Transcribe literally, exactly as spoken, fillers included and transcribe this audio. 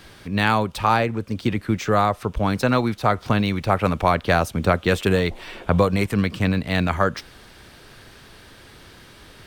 now tied with Nikita Kucherov for points. I know we've talked plenty. We talked on the podcast. We talked yesterday about Nathan MacKinnon and the Hart